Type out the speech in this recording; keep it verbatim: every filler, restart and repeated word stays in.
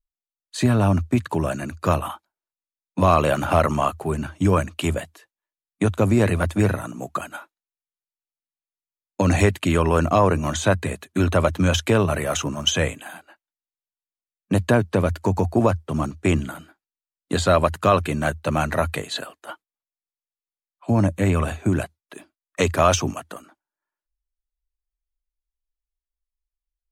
Siellä on pitkulainen kala, vaalean harmaa kuin joen kivet, jotka vierivät virran mukana. On hetki, jolloin auringon säteet yltävät myös kellariasunnon seinään. Ne täyttävät koko kuvattoman pinnan ja saavat kalkin näyttämään rakeiselta. Huone ei ole hylätty, eikä asumaton.